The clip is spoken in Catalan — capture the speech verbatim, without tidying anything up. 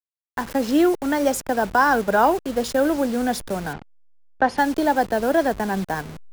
Afegiu una llesca de pa al brou i deixeu-lo bullir una estona, passant-hi la batedora de tant en tant.